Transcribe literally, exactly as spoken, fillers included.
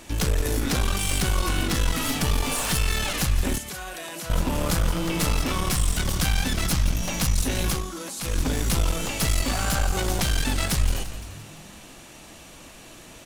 Estar enamorándonos, seguro es el mejor estado.